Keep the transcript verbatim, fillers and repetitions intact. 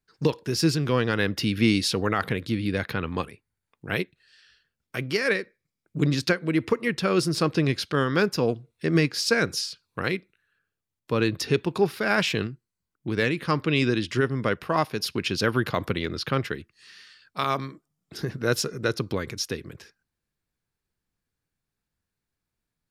look, this isn't going on M T V, so we're not going to give you that kind of money, right? I get it. When you start, when you're putting your toes in something experimental, it makes sense, right? But in typical fashion, with any company that is driven by profits, which is every company in this country, um, that's that's a blanket statement.